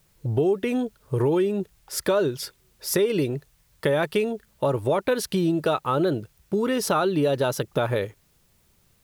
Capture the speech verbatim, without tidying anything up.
Boating, rowing, sculls, selling, kayaking और water skiing का आनंद पूरे साल लिया जा सकता है।